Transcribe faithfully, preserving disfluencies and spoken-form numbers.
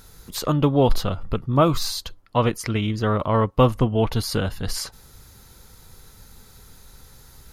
It's underwater, but most of its leaves are, are above the water surface.